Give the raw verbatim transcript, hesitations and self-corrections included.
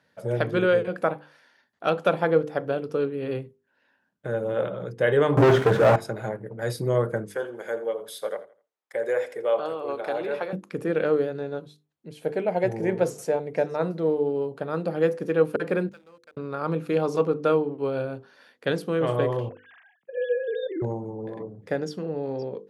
بتحب فهمت له إيه أكتر أكتر حاجة بتحبها له طيب هي إيه؟ آه، تقريبا بوشكاش أحسن حاجة، بحس إن هو كان فيلم حلو أوي الصراحة، كضحك بقى آه، هو وككل كان ليه حاجة. حاجات كتير قوي يعني أنا مش مش فاكر له حاجات كتير، و... بس يعني كان عنده كان عنده حاجات كتير أوي. فاكر أنت اللي هو كان عامل فيها الضابط ده، وكان اسمه إيه مش فاكر. آه و... كان اسمه